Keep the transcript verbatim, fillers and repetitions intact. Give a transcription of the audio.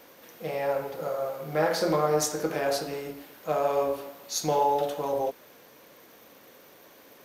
and uh, maximize the capacity of small twelve volt